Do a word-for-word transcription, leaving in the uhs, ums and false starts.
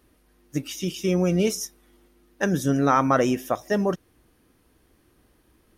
Deg tiktiwin-is amzun leɛmer yeffeɣ tamurt.